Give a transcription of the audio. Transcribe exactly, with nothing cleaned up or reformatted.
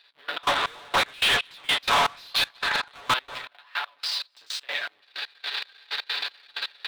No, like fifty dogs, like a house to stand.